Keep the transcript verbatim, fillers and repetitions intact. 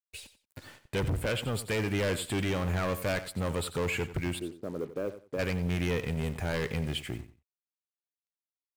Their professional state-of-the-art studio in Halifax, Nova Scotia produces some of the best betting media in the entire industry.